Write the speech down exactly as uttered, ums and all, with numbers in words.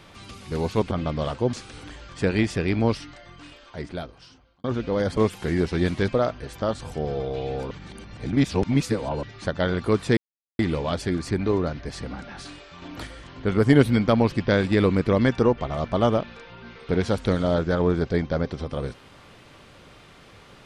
de vosotros andando a la copa, seguís, seguimos aislados. No sé que vayas a los queridos oyentes para estás jor... El viso, miso, va a sacar el coche y lo va a seguir siendo durante semanas. Los vecinos intentamos quitar el hielo metro a metro, palada a palada, pero esas toneladas de árboles de treinta metros a través